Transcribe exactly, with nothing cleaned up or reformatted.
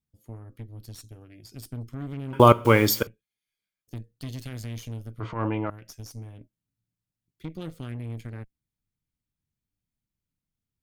for people with disabilities. It's been proven in a lot of ways that the digitization of the performing arts has meant people are finding internet